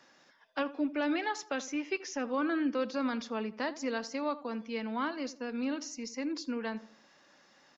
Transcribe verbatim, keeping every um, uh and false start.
El complement específic s'abona en dotze mensualitats i la seua quantia anual és de mil sis-cents noranta-vuit euros.